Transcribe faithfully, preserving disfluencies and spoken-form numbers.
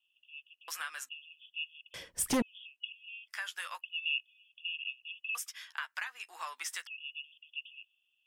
poznáme z... Ste... Každé ok... a pravý uhol by ste...